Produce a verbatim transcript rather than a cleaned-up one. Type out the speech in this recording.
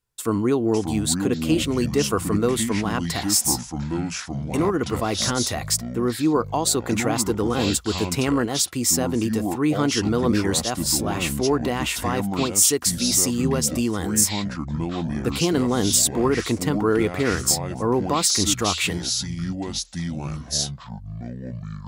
from real-world use could occasionally differ from those from lab tests. In order to provide context, the reviewer also contrasted the lens with the Tamron S P seventy to three hundred millimeter f four dash five point six V C U S D lens. The Canon lens sported a contemporary appearance, a robust construction.